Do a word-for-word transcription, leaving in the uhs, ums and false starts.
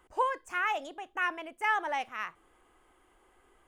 พูดช้าอย่างนี้ไปตามแมเนเจอร์มาเลยค่ะ